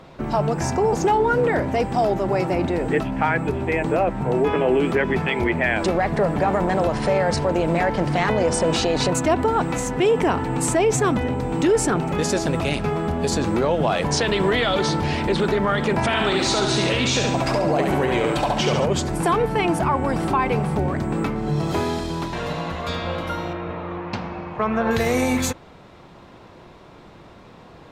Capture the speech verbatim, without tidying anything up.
Public schools, no wonder they poll the way they do. It's time to stand up or we're going to lose everything we have. Director of Governmental Affairs for the American Family Association. Step up, speak up, say something, do something. This isn't a game. This is real life. Sandy Rios is with the American Family Association. A pro-life radio talk show host. Some things are worth fighting for. From the lakes